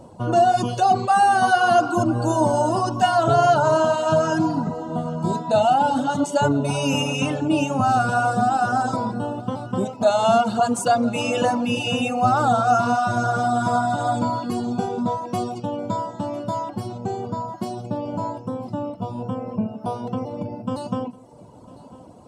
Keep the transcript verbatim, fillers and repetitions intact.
Betamagun ku tahan, ku tahan sambil miwang, ku tahan sambil miwang.